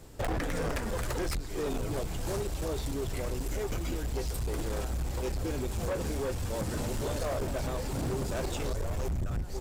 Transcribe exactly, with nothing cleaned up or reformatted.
This has been, you know, twenty plus years running. Every year it gets bigger. It's been an incredibly red carpet. We'll start with the house of blues. Had a chance to